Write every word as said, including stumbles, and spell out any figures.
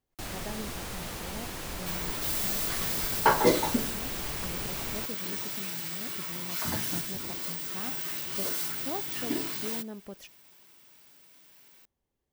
To, co było nam potrzebne.